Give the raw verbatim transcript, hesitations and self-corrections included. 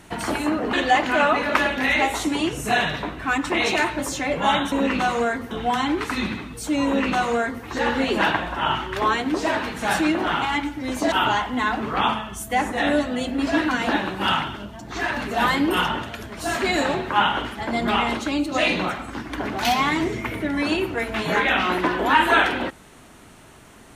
To let go, catch me, contra check with straight legs, two, lower, one, two, lower, three, one, two, and three, flatten out, step through and leave me behind, one, two, and then you're going to change weight, and three, bring me up on one,